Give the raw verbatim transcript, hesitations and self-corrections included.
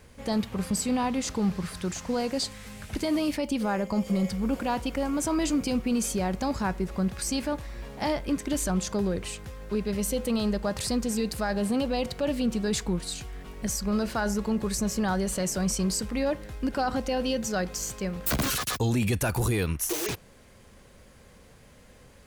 tanto por funcionários como por futuros colegas, que pretendem efetivar a componente burocrática, mas ao mesmo tempo iniciar tão rápido quanto possível a integração dos caloiros. O I P V C tem ainda quatrocentas e oito vagas em aberto para vinte e dois cursos. A segunda fase do Concurso Nacional de Acesso ao Ensino Superior decorre até o dia dezoito de setembro. Liga-te à corrente.